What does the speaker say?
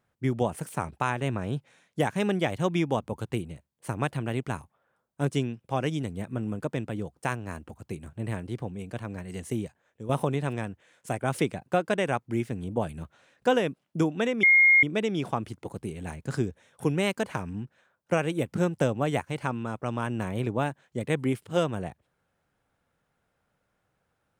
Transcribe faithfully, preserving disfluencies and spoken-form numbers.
บิลบอร์ดสักสามป้ายได้ไหมอยากให้มันใหญ่เท่าบิลบอร์ดปกติเนี่ยสามารถทำได้หรือเปล่าเอาจริงพอได้ยินอย่างเงี้ยมันมันก็เป็นประโยคจ้างงานปกติเนาะในฐานะที่ผมเองก็ทำงานเอเจนซี่อ่ะหรือว่าคนที่ทำงานสายกราฟิกอ่ะก็ก็ได้รับบรีฟอย่างนี้บ่อยเนาะก็เลยดูไม่ได้มีไม่ได้มีความผิดปกติอะไรก็คือคุณแม่ก็ถามรายละเอียดเพิ่มเติมว่าอยากให้ทำมาประมาณไหนหรือว่าอยากได้บรีฟเพิ่มมาแหละ